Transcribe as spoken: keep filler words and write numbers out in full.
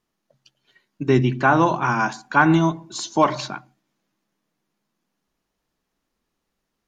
Dedicado a Ascanio Sforza.